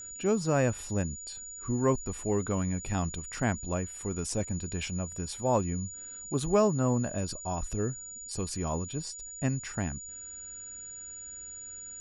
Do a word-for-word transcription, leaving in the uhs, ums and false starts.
Josiah Flint, who wrote the foregoing account of tramp life for the second edition of this volume, was well known as author, sociologist, and tramp.